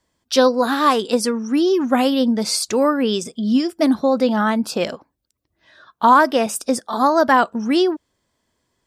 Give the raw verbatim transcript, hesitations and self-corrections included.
July is rewriting the stories you've been holding on to. August is all about re-